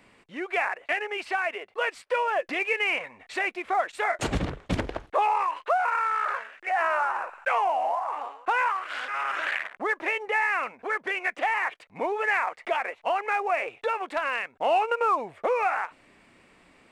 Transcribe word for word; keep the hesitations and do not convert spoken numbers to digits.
You got it. Enemy sighted. Let's do it. Digging in. Safety first, sir. Oh! Ah! Oh! Ah! We're pinned down. We're being attacked. Moving out. Got it. On my way. Double time. On the move. Hooah!